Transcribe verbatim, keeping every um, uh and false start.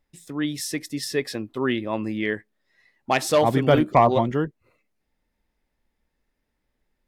three, sixty-six, and three on the year. Myself I'll be and betting Luke five hundred.